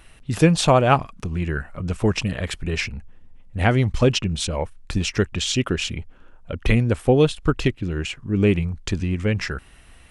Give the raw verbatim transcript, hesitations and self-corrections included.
He then sought out the leader of the Fortunate Expedition, and having pledged himself to the strictest secrecy, obtained the fullest particulars relating to the adventure.